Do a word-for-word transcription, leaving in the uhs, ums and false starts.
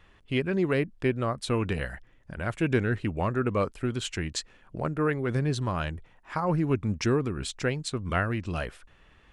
He at any rate did not so dare, and after dinner he wandered about through the streets, wondering within his mind how he would endure the restraints of married life.